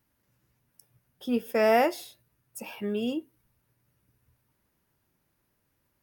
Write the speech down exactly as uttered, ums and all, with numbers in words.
كيفاش تحمي